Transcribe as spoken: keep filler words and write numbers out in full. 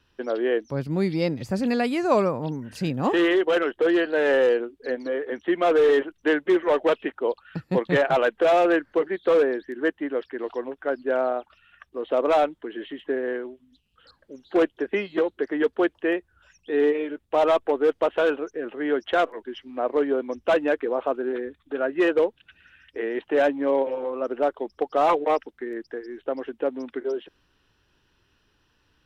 Bien. Pues muy bien. ¿Estás en el Alledo o sí, no? Sí, bueno, estoy en el, en, encima de, del birro acuático, porque a la entrada del pueblito de Silvetti, los que lo conozcan ya lo sabrán, pues existe un, un puentecillo, pequeño puente, eh, para poder pasar el, el río Charro, que es un arroyo de montaña que baja de, del Alledo. Eh, este año, la verdad, con poca agua, porque te, estamos entrando en un periodo de